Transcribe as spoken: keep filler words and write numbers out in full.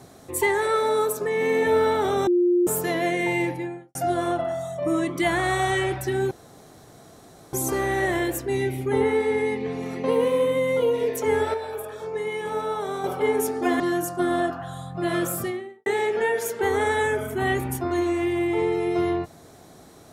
tells me of the Savior's love, who died to set me free. He tells me of his precious blood, the sinner's perfect plea.